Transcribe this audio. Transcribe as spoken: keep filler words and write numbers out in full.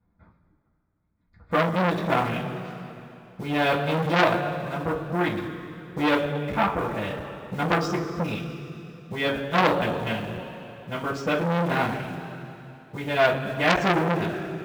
From Image County, we have Angelic, number three. We have Copperhead, number sixteen. We have Elephant Head, number seventy-nine. We have Gasolina,